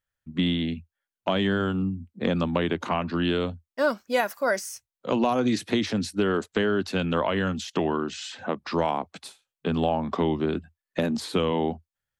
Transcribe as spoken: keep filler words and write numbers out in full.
be iron and the mitochondria. Oh, yeah, of course. A lot of these patients, their ferritin, their iron stores have dropped in long COVID. And so